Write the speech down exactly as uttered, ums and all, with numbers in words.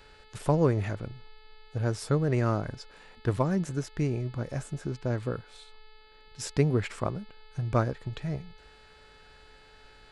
The following heaven, that has so many eyes, divides this being by essences diverse, distinguished from it, and by it contained.